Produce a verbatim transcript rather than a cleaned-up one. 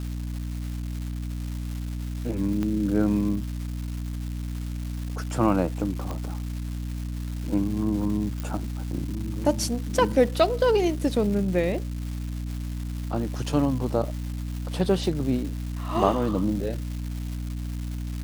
임금 구천 원에 좀 더하다. 임금천. 임금... 나 진짜 결정적인 힌트 줬는데. 아니 구천 원보다 최저 시급이 만 원이 넘는데.